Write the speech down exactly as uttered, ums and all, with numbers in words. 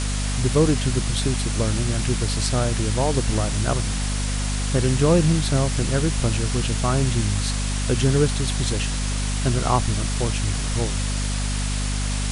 devoted to the pursuits of learning and to the society of all the polite and elegant, had enjoyed himself in every pleasure which a fine genius, a generous disposition, and an opulent fortune could afford.